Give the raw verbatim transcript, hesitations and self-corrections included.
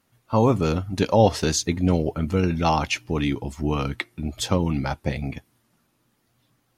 However, the authors ignore a very large body of work in tone mapping.